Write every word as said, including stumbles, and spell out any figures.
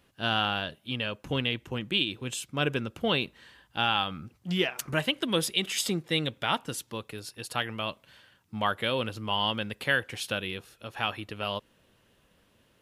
uh, you know, point A, point B, which might have been the point. Um, yeah. But I think the most interesting thing about this book is is talking about Marco and his mom and the character study of, of how he developed.